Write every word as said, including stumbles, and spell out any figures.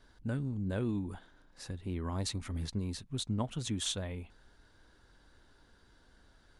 "No, no," said he, rising from his knees, "it was not as you say."